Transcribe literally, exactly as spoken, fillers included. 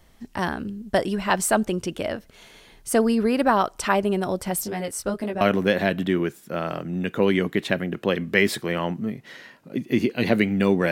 um, but you have something to give. So we read about tithing in the Old Testament. It's spoken about. Title that had to do with um, Nikola Jokic having to play basically on having no rest.